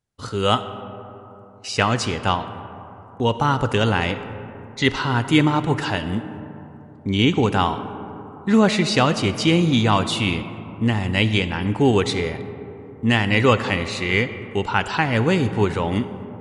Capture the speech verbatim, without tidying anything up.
和小姐道：我巴不得来，只怕爹妈不肯。尼姑道：若是小姐坚意要去，奶奶也难固执。奶奶若肯时，不怕太尉不容。